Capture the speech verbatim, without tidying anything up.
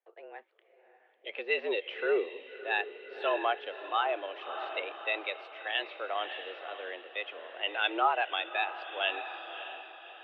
something with. Yeah, because isn't it true that so much of my emotional state then gets transferred onto this other individual, and I'm not at my best when